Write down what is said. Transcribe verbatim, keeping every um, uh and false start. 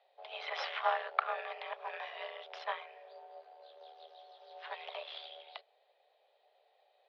dieses vollkommene Umhülltsein von Licht